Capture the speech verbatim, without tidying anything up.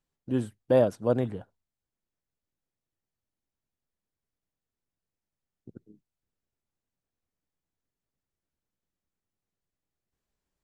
Düz beyaz vanilya.